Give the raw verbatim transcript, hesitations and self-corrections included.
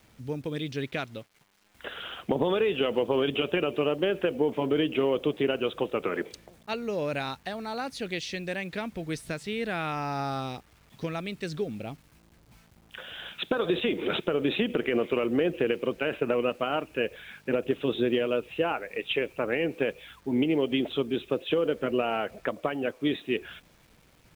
Buon pomeriggio Riccardo. Buon pomeriggio, buon pomeriggio a te naturalmente e buon pomeriggio a tutti i radioascoltatori. Allora, è una Lazio che scenderà in campo questa sera con la mente sgombra? Spero di sì, spero di sì, perché naturalmente le proteste da una parte della tifoseria laziale e certamente un minimo di insoddisfazione per la campagna acquisti